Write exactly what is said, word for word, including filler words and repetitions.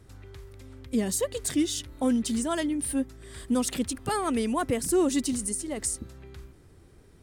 Et à ceux qui trichent en utilisant l'allume-feu. Non, je critique pas, hein, mais moi perso, j'utilise des silex.